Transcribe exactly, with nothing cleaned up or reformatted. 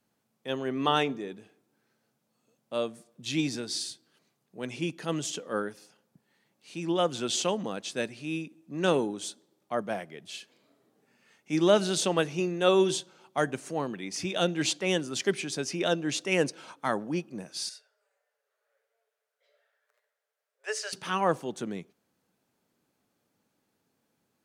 am reminded of Jesus when he comes to earth. He loves us so much that he knows our baggage. He loves us so much, he knows our deformities. He understands, the scripture says he understands our weakness. This is powerful to me.